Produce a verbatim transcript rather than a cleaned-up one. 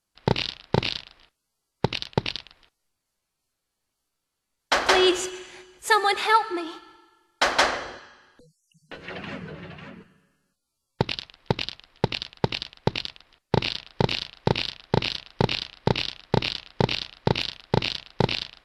Please, someone help me.